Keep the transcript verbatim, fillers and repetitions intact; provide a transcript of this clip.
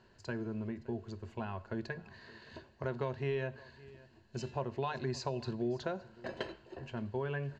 stay within the meat ball because of the flour coating. What I've got here is a pot of lightly salted water, which I'm boiling.